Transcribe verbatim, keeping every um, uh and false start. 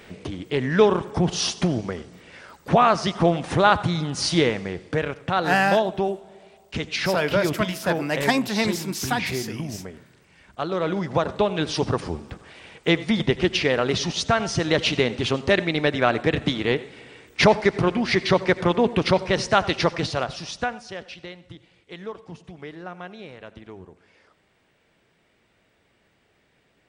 e lor costume, quasi conflati insieme, per tal uh, modo che ciò so, che io dico è un semplice lume. Allora lui guardò nel suo profondo e vide che c'era le sostanze e le accidenti, sono termini medievali per dire ciò che produce, ciò che è prodotto, ciò che è stato e ciò che sarà, sostanze e accidenti e lor costume e la maniera di loro.